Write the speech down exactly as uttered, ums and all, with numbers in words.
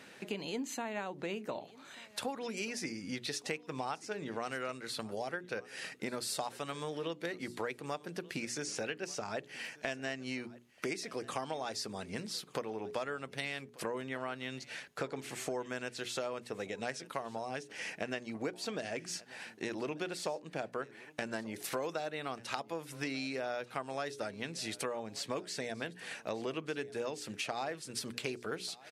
Like an inside-out bagel. Totally easy. You just take the matzah and you run it under some water to, you know, soften them a little bit. You break them up into pieces, set it aside, and then you basically caramelize some onions, put a little butter in a pan, throw in your onions, cook them for four minutes or so until they get nice and caramelized, and then you whip some eggs, a little bit of salt and pepper, and then you throw that in on top of the uh, caramelized onions. You throw in smoked salmon, a little bit of dill, some chives, and some capers.